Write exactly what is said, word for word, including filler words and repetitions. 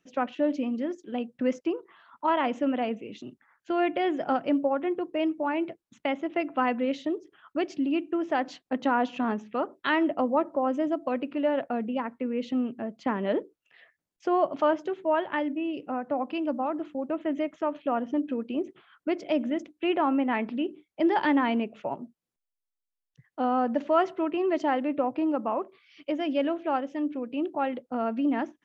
structural changes like twisting or isomerization. So it is uh, important to pinpoint specific vibrations which lead to such a charge transfer and uh, what causes a particular uh, deactivation uh, channel. So first of all, I'll be uh, talking about the photophysics of fluorescent proteins, which exist predominantly in the anionic form. Uh, the first protein which I'll be talking about is a yellow fluorescent protein called uh, Venus.